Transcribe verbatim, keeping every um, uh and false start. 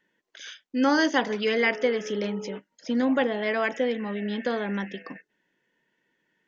No desarrolló el arte del silencio, sino un verdadero arte del movimiento dramático.